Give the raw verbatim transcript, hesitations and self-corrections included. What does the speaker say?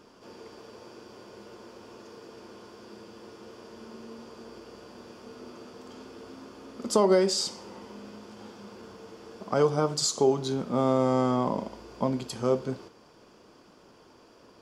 That's all, guys. I will have this code uh, on GitHub.